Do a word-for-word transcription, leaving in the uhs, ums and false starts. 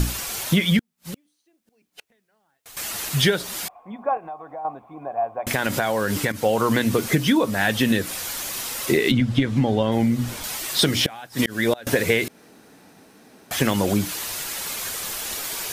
You, you, you simply cannot just... You've got another guy on the team that has that kind of power in Kemp Alderman, but could you imagine if you give Malone some shots and you realize that, hey, on the week?